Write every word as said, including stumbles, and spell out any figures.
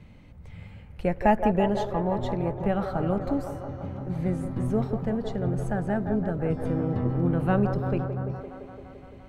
כי יקעתי בין השכמות שלי את פרח הלוטוס, וזו החותמת של המסע, זה הבודה בעצם, הוא נבע מתוכי.